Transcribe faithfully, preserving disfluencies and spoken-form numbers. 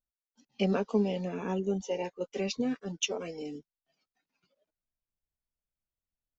Emakumeen ahalduntzerako tresna, Antsoainen.